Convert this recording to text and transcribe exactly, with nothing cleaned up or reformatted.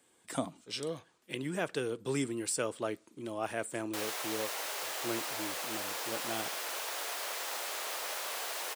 come. For sure. And you have to believe in yourself. Like, you know, I have family that grew up Flint and, you know, whatnot.